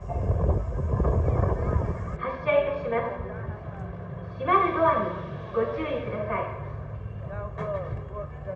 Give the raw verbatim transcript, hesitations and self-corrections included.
発車いたします。閉まるドアにご注意ください。